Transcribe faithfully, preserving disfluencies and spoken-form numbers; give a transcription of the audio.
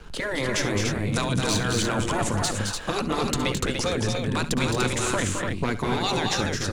Carrying trade, though it deserves no preference, ought not to be precluded, but to be left free, like all other trade.